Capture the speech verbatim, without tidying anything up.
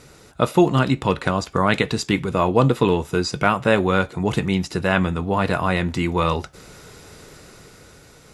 a fortnightly podcast where I get to speak with our wonderful authors about their work and what it means to them and the wider I M D world.